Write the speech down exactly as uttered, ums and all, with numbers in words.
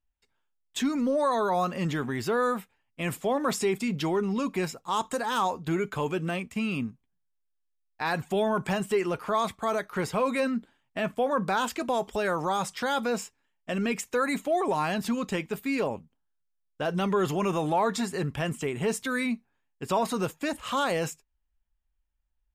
Two more are on injured reserve, and former safety Jordan Lucas opted out due to COVID nineteen. Add former Penn State lacrosse product Chris Hogan and former basketball player Ross Travis, and it makes thirty-four Lions who will take the field. That number is one of the largest in Penn State history. It's also the fifth highest